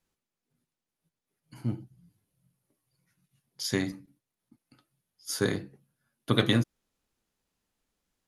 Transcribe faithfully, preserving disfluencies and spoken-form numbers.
Ujú. Sí, sí. ¿Tú qué piensas?